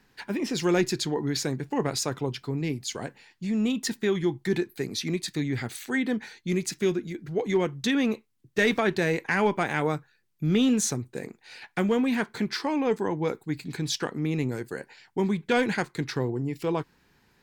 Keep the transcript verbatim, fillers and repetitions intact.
I think this is related to what we were saying before about psychological needs, right? You need to feel you're good at things. You need to feel you have freedom. You need to feel that you, what you are doing day by day, hour by hour, means something. And when we have control over our work, we can construct meaning over it. When we don't have control, when you feel like